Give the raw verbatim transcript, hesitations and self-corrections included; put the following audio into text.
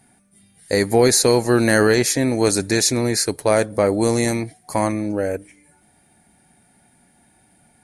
A voice-over narration was additionally supplied by William Conrad.